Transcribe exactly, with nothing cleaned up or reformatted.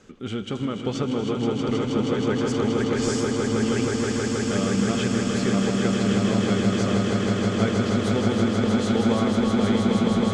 Že čo sme poslednou dobou prvý som aj tak naše diskusie na podcaste, aj cez tú slobodu, cez slova,